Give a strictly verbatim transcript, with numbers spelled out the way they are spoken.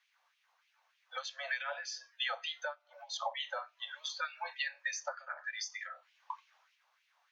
Los minerales biotita y moscovita ilustran muy bien esta característica.